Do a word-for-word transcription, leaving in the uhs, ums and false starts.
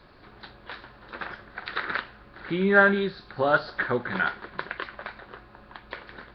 Peanuties plus coconut.